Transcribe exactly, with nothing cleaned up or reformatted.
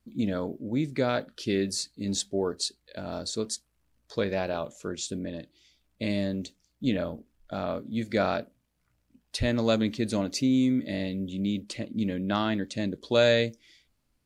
you know, we've got kids in sports. Uh, so let's play that out for just a minute. And, you know, uh, you've got ten, eleven kids on a team, and you need ten, you know, nine or ten to play.